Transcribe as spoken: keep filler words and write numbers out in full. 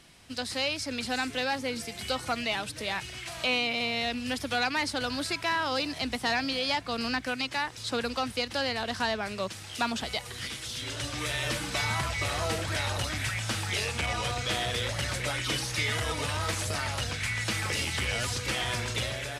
punto seis, emisora en pruebas del Instituto Juan de Austria. Eh, nuestro programa es solo música. Hoy empezará Mireia con una crónica sobre un concierto de La Oreja de Van Gogh. Vamos allá.